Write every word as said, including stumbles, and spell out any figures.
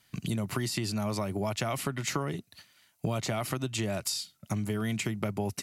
you know, preseason, I was like, watch out for Detroit. Watch out for the Jets. I'm very intrigued by both